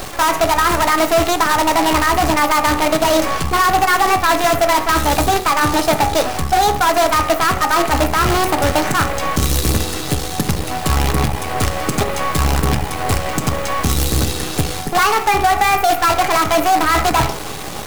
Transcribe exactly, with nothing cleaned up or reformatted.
पाँच के जवान गुलाम रसूल की बहावन नगर में नमाज जनाजा अदा कर दी गई। नमाज जनाजा में फौजी और सिविल अफराद ने कसीर तादाद में शिरकत की। शहीद फौजी आजाद के साथ आबाई पाकिस्तान में सबूत खां। लाइन ऑफ कंट्रोल पर सेफ पार के खिलाफ भारतीय